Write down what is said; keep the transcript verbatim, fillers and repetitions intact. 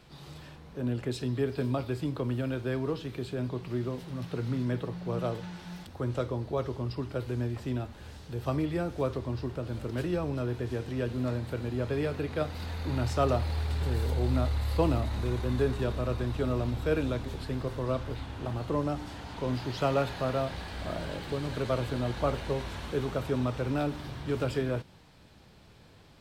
en el que se invierten más de cinco millones de euros y que se han construido unos tres mil metros cuadrados. Cuenta con cuatro consultas de medicina de familia, cuatro consultas de enfermería, una de pediatría y una de enfermería pediátrica, una sala eh, o una zona de dependencia para atención a la mujer en la que se incorpora pues, la matrona con sus salas para eh, bueno, preparación al parto, educación maternal y otras serie de